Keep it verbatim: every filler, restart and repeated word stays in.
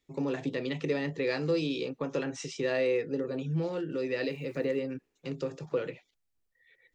como las vitaminas que te van entregando y en cuanto a las necesidades del organismo, lo ideal es, es variar en, en todos estos colores.